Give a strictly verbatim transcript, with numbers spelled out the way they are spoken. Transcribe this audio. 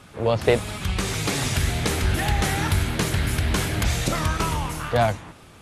worth it อยาก